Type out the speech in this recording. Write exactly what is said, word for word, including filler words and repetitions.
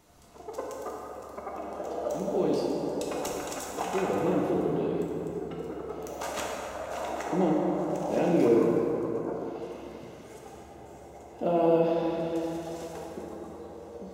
不好意思，这个弄错了。Come on, there you go. Uh,